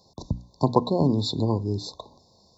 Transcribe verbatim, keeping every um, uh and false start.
а пока я не собрал ящик.